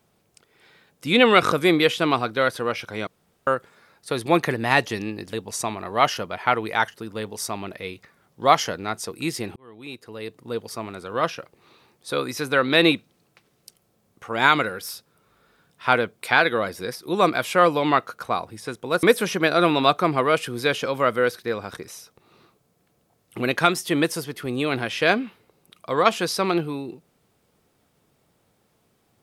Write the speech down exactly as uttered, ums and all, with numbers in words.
So as one could imagine, it labels someone a Rasha, but how do we actually label someone a Rasha? Not so easy, and who are we to lab- label someone as a Rasha? So he says there are many parameters how to categorize this. Ulam efshar lomar klal. He says, but let's mitzvah shebein adam lamakam harash hu zeh she'over averes k'dei lahachis. When it comes to mitzvahs between you and Hashem, a Rasha is someone who